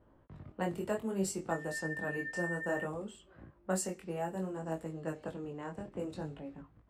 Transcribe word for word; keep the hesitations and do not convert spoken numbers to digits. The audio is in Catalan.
L'entitat municipal descentralitzada d'Arós va ser creada en una data indeterminada temps enrere.